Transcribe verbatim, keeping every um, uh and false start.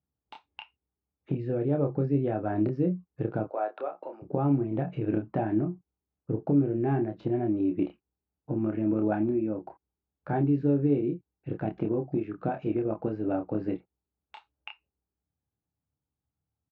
Eizooba ry'abakozi ryabandize rikakwatwa omu kwa mwenda ebiro bitaano rukumi runaana kinaana n'eibiri omu rurembo rwa New York kandi eizooba eri rikateebwa kwijuka ebi abakozi bakozire.